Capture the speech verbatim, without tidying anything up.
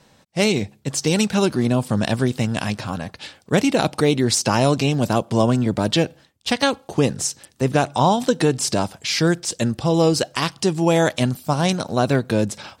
Hey, it's Danny Pellegrino from Everything Iconic. Ready to upgrade your style game without blowing your budget? Check out Quince. They've got all the good stuff, shirts and polos, activewear, and fine leather goods,